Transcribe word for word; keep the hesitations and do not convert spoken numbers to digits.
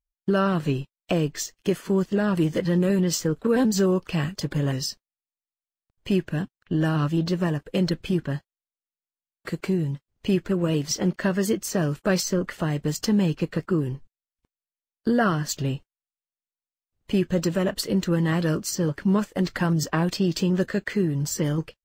Larvae, eggs give forth larvae that are known as silkworms or caterpillars. Pupa, larvae develop into pupa. Cocoon, pupa waves and covers itself by silk fibers to make a cocoon. Lastly, pupa develops into an adult silk moth and comes out eating the cocoon silk,